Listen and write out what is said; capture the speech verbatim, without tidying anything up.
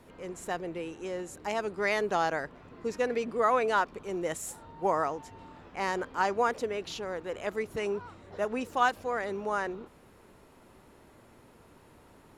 in seventy is I have a granddaughter who's going to be growing up in this world. And I want to make sure that everything that we fought for and won